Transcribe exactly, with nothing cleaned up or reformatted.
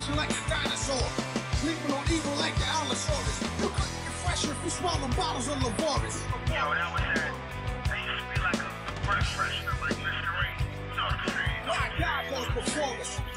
You like a dinosaur, leaping on evil like the Allosaurus. You couldn't get fresher if you swallowed bottles of Lavoris. Yo, that was that. I used to be like a breath freshener, like Listerine. No, I'm saying. My God goes before us.